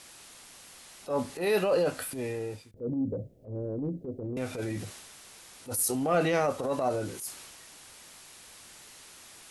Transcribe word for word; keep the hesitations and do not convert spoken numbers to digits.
طب ايه رأيك في في فريدة؟ انا نفسي اسميها فريدة، بس امها ليها اعتراض على الاسم.